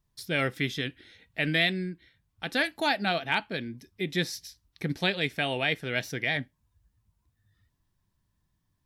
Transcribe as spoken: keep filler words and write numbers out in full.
they're efficient. And then I don't quite know what happened. It just completely fell away for the rest of the game.